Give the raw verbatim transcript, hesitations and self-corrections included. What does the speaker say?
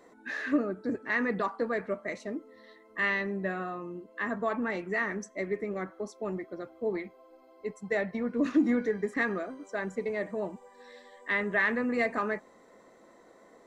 to, I'm a doctor by profession, and um, I have got my exams. Everything got postponed because of COVID. It's they're due to due till December, so I'm sitting at home, and randomly I come